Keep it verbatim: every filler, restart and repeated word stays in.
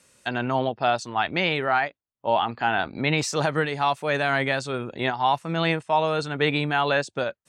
and a normal person like me, right? Or I'm kind of mini celebrity halfway there, I guess, with, you know, half a million followers and a big email list, but